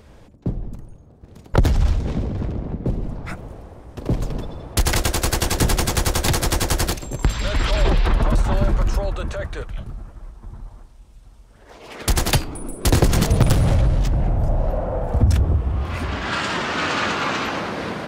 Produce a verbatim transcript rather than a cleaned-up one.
Detected.